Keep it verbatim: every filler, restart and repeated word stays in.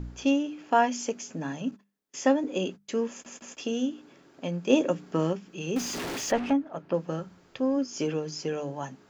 T five six nine seven eight two T and date of birth is second October two thousand one.